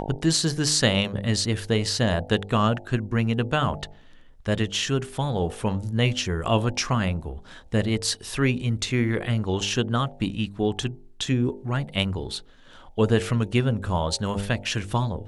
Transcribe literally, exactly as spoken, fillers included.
But this is the same as if they said that God could bring it about, that it should follow from the nature of a triangle, that its three interior angles should not be equal to two right angles, or that from a given cause no effect should follow.